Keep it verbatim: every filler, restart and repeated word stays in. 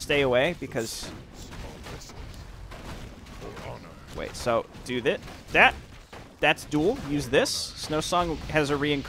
stay away because... Wait, so do that. That. That's dual. Use this. Snowsong has a re